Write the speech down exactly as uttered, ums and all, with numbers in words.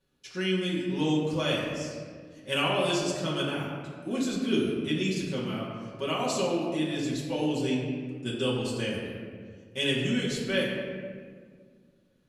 extremely low class. And all of this is coming out, which is good. It needs to come out. But also it is exposing the double standard. And if you expect